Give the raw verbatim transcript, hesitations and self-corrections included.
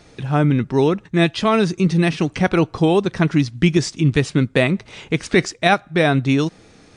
at home and abroad. Now, China's International Capital Corp, the country's biggest investment bank, expects outbound deals